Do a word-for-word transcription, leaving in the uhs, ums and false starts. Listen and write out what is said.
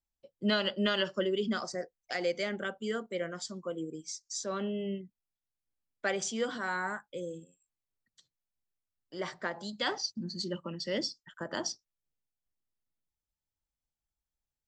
No, no, no, los colibrís no, o sea, aletean rápido, pero no son colibrís. Son parecidos a eh, las catitas, no sé si los conoces, las catas.